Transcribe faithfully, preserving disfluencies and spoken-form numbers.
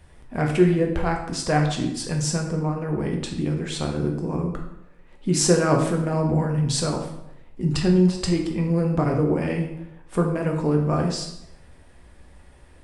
After he had packed the statues and sent them on their way to the other side of the globe, he set out for Melbourne himself, intending to take England by the way for medical advice.